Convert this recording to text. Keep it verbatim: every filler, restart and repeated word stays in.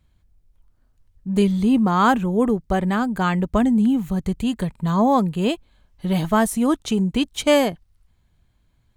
દિલ્હીમાં રોડ ઉપરના ગાંડપણની વધતી ઘટનાઓ અંગે રહેવાસીઓ ચિંતિત છે.